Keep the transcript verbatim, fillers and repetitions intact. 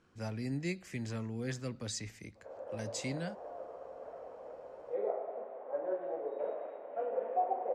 De l'Índic fins a l'oest del Pacífic, la Xina